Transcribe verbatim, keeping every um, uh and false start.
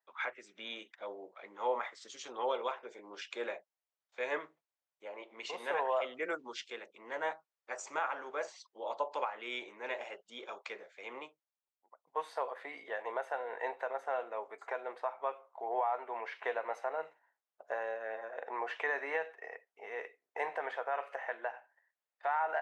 أو حاسس بيه أو إن هو ما يحسسوش إن هو لوحده في المشكلة، فاهم؟ يعني مش إن بُص أنا هو أحل له المشكلة، إن أنا أسمع له بس وأطبطب عليه، إن أنا أهدّيه أو كده، فاهمني؟ بُص هو في يعني مثلًا أنت مثلًا لو بتكلم صاحبك وهو عنده مشكلة مثلًا، آآ المشكلة ديّة آآ أنت مش هتعرف تحلّها، فعلى